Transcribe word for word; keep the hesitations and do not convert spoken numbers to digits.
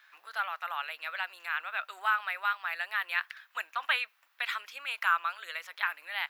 กูตลอดตลอดอะไรเงี้ยเวลามีงานว่าแบบเออว่างไหมว่างไหมแล้วงานเนี้ยเหมือนต้องไปไปทำที่อเมริกามั้งหรืออะไรสักอย่างหนึ่งนี่แหละ